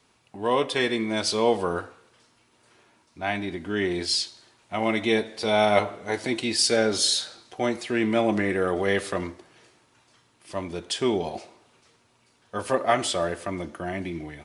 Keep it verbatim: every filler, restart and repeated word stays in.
rotating this over ninety degrees, I want to get, uh, I think he says zero point three millimeter away from from the tool, or from, I'm sorry, from the grinding wheel.